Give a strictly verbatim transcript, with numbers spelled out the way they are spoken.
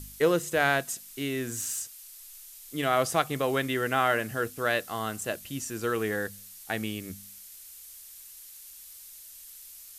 Illistadt is, you know, I was talking about Wendy Renard and her threat on set pieces earlier. I mean,